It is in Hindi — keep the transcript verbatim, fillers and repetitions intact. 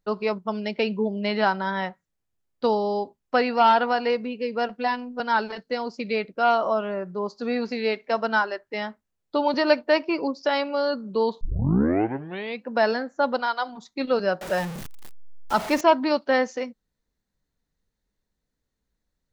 लो कि अब हमने कहीं घूमने जाना है, तो परिवार वाले भी कई बार प्लान बना लेते हैं उसी डेट का, और दोस्त भी उसी डेट का बना लेते हैं। तो मुझे लगता है कि उस टाइम दोस्त में एक बैलेंस सा बनाना मुश्किल हो जाता है। आपके साथ भी होता है ऐसे?